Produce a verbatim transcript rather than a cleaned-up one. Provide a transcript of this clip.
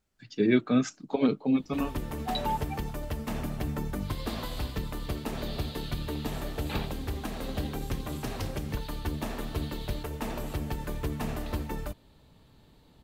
Porque aí eu canso, como, eu- como eu tô no.